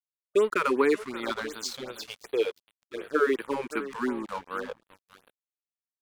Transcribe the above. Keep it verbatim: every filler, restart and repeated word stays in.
Bill got away from the others as soon as he could and hurried home to brood over it.